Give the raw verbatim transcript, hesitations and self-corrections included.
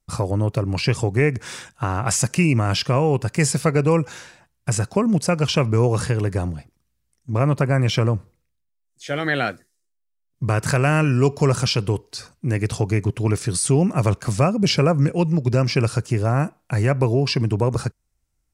אחרונות על משה חוגג, העסקים, ההשקעות, הכסף הגדול, אז הכל מוצג עכשיו באור אחר לגמרי. בראנו טגניה, שלום. שלום אלעד. בהתחלה לא כל החשדות נגד חוגג הותרו לפרסום, אבל כבר בשלב מאוד מוקדם של החקירה היה ברור שמדובר בחקירה